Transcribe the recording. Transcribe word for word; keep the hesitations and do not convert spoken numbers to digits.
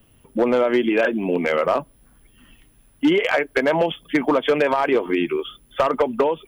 vulnerabilidad inmune, ¿verdad? Y eh, tenemos circulación de varios virus. SARS-CoV dos